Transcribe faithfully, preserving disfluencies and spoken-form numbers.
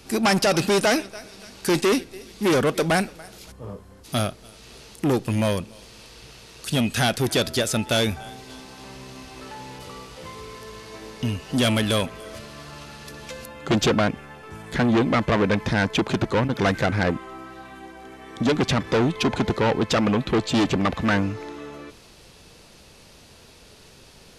cứ ban cho từ phi tới cứ tí vì ở rốt tập bán ờ lục một nhầm thà thu chợt chợ sân tơ giờ mình lộnคุณเจ้าบ้านข้างยืงบางประเวดังทาจุบขึ้นตะก้อในกลางการหายยืงกระชับตื้อจุบขึ้นตะก้อไว้จำมันนุ่งทัวเชียจำนำขมัง